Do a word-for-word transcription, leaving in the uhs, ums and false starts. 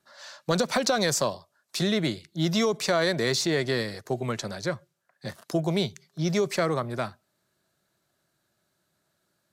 먼저 팔 장에서 빌립이 이디오피아의 내시에게 복음을 전하죠. 네, 복음이 이디오피아로 갑니다.